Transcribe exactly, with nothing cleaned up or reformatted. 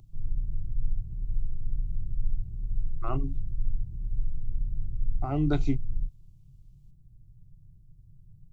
عن- عندك